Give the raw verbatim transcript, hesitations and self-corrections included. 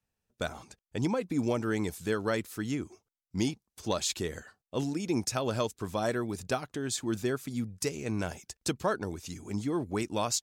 bound, and you might be wondering if they're right for you. Meet PlushCare, a leading telehealth provider with doctors who are there for you day and night to partner with you in your weight loss